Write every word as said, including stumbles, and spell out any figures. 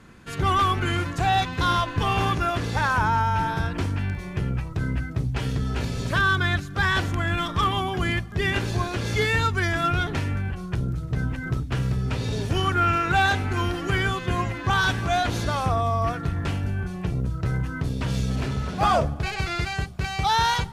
It's going to take off for the tide. Time has passed when all we did was give in. Wouldn't let the wheels of progress start. Oh!